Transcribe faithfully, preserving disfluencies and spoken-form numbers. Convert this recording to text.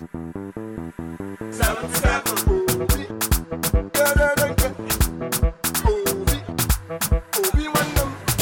Seven seven. Obi, yeah, yeah, yeah. Obi, Obi, one them.